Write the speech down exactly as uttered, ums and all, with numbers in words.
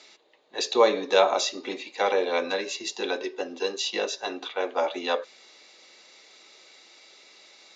Esto ayuda a simplificar el análisis de las dependencias entre variables.